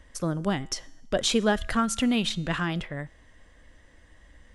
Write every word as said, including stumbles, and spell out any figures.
Rosalind went, but she left consternation behind her.